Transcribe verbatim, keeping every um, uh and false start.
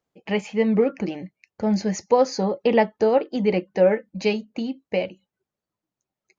Reside en Brooklyn con su esposo, el actor y director J. T. Petty.